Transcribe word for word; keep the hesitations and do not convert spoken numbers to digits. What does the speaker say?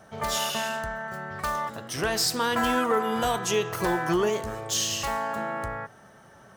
Address my neurological glitch.